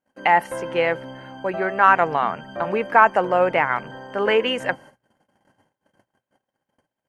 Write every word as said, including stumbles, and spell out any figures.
F's to give, well, you're not alone. And we've got the lowdown. The ladies of